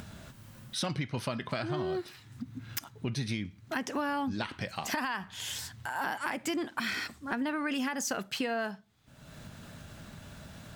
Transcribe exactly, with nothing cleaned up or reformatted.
Some people find it quite hard. Mm. Or did you I d- well, lap it up? uh, I didn't... I've never really had a sort of pure